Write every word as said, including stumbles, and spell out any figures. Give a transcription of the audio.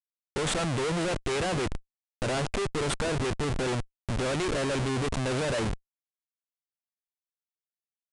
ਉਹ ਸੰਨ दो हज़ार तेरह ਵਿੱਚ ਰਾਸ਼ਟਰੀ ਪੁਰਸਕਾਰ ਜੇਤੂ film Jolly L L B ਵਿੱਚ ਨਜ਼ਰ ਆਈ।